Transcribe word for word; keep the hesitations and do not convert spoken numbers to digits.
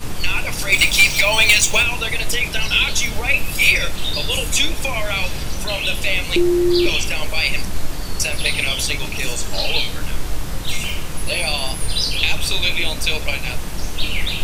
Not afraid to keep going as well. They're going to take down Archie right here. A little too far out from the family. Goes down by him. Picking up single kills all over now. They are absolutely on tilt right now.